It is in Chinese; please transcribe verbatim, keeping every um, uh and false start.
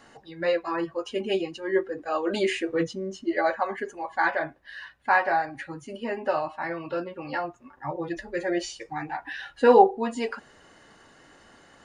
迷妹完了以后天天研究日本的历史和经济，然后他们是怎么发展发展成今天的繁荣的那种样子嘛，然后我就特别特别喜欢它，所以我估计可